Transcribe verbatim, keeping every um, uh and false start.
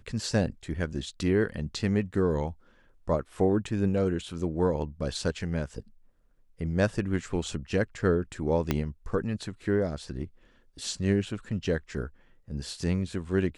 consent to have this dear and timid girl brought forward to the notice of the world by such a method, a method which will subject her to all the impertinence of curiosity, the sneers of conjecture, and the stings of ridicule